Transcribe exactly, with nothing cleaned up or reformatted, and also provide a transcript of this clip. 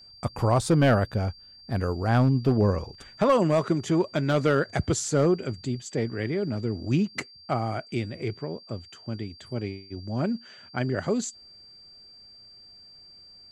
across America and around the world. Hello and welcome to another episode of Deep State Radio, another week uh, in April of twenty twenty-one. I'm your host,